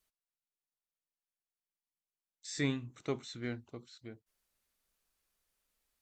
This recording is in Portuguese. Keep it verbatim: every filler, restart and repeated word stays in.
Sim, estou a perceber, estou a perceber.